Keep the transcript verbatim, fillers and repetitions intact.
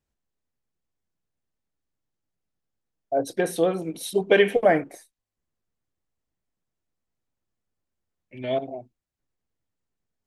As pessoas super influentes. Não.